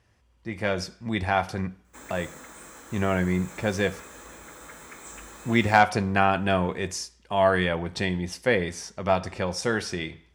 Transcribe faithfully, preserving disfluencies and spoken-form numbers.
because we'd have to, like, you know what I mean? Because if we'd have to not know it's Arya with Jaime's face about to kill Cersei,